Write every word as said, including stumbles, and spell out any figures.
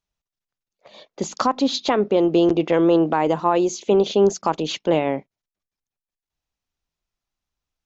The Scottish champion being determined by the highest finishing Scottish player.